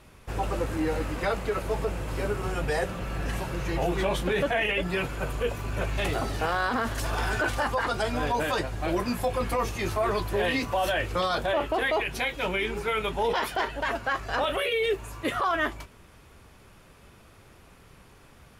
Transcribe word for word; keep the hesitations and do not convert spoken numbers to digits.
Fucking if you, if you can't get a fucking, get it out of bed. Oh, trust me, I ain't you. Uh-huh. That's the fucking thing, Wolfie. I wouldn't fucking trust you as far as I'll throw you. Buddy, right. Hey, check, check the wheels around the boat. What wheels? Oh, no.